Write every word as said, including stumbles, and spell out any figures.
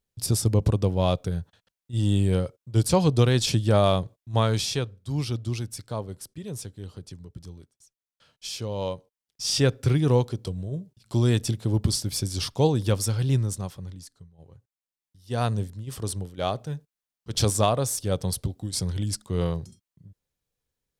себе продавати. І до цього, до речі, я маю ще дуже-дуже цікавий експірієнс, який я хотів би поділитися. Що ще три роки тому, коли я тільки випустився зі школи, я взагалі не знав англійської мови. Я не вмів розмовляти, хоча зараз я там спілкуюся англійською